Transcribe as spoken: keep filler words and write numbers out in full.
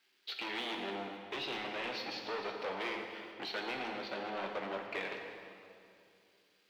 Skiviin on esimene Eestis toodetav viin, mis on inimese nimega markeeritud.